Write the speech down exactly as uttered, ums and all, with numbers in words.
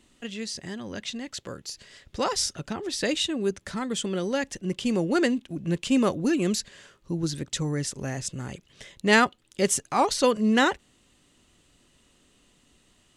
strategists and election experts. Plus, a conversation with Congresswoman-elect Nikema, Women, Nikema Williams, who was victorious last night. Now, it's also not